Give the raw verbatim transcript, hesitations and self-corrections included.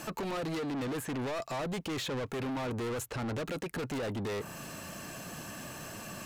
ಕನ್ಯಾಕುಮಾರಿಯಲ್ಲಿ ನೆಲೆಸಿರುವ ಆದಿಕೇಶವ ಪೆರುಮಾಳ್ ದೇವಸ್ಥಾನದ ಪ್ರತಿಕೃತಿಯಾಗಿದೆ.